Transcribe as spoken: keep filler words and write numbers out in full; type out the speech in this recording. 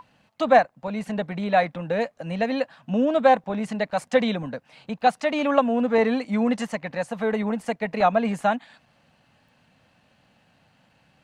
പത്ത് പേർ പോലീസിന്റെ പിടിയിലായിട്ടുണ്ട്. നിലവിൽ മൂന്ന് പേർ പോലീസിന്റെ കസ്റ്റഡിയിലുമുണ്ട്. ഈ കസ്റ്റഡിയിലുള്ള മൂന്ന് പേരിൽ യൂണിറ്റ് സെക്രട്ടറി എസ് എഫ് ഐയുടെ യൂണിറ്റ് സെക്രട്ടറി അമൽ ഹിസാൻ,